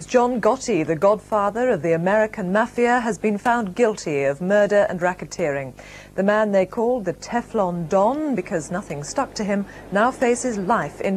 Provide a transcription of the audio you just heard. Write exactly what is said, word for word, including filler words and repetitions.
John Gotti, the godfather of the American Mafia, has been found guilty of murder and racketeering. The man they called the Teflon Don, because nothing stuck to him, now faces life in